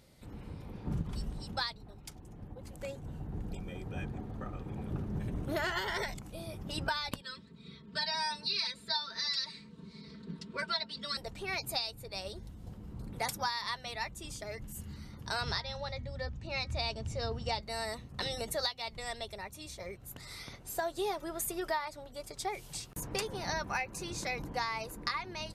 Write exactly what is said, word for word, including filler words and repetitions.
He, he bodied him. What you think? He made black people proud. He bodied him. But um, yeah. So uh, we're gonna be doing the parent tag today. That's why I made our t-shirts. Um, I didn't want to do the parent tag until we got done. I mean, until I got done making our t-shirts. So yeah, we will see you guys when we get to church. Speaking of our t-shirts, guys, I made